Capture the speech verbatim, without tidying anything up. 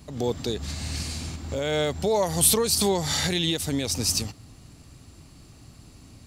Работы по устройству рельефа местности.